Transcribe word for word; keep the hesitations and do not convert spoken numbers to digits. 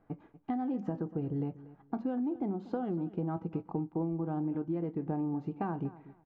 Hai analizzato quelle. Naturalmente non sono le uniche note che compongono la melodia dei tuoi brani musicali.